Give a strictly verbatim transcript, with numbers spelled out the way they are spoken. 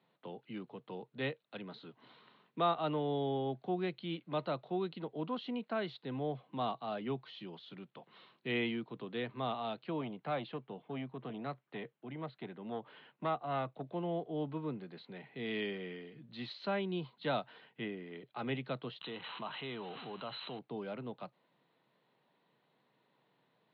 ということであります。まああの攻撃また攻撃の脅しに対しても、まあ、抑止をするということで、まあ、脅威に対処ということになっておりますけれども、まあ、ここの部分でですね、えー、実際にじゃあ、えー、アメリカとして、まあ、兵を出す等々をやるのか